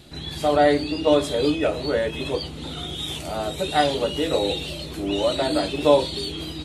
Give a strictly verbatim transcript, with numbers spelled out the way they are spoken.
Sau đây chúng tôi sẽ hướng dẫn về kỹ thuật à, thức ăn và chế độ của trang trại chúng tôi.